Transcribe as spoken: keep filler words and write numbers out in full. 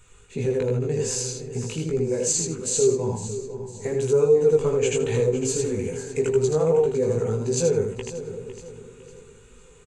She had done amiss in keeping that secret so long, and though the punishment had been severe, it was not altogether undeserved.